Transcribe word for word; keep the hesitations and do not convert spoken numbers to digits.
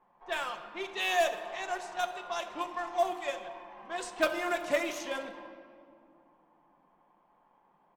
Down. He did. Intercepted by Cooper Logan. Miscommunication.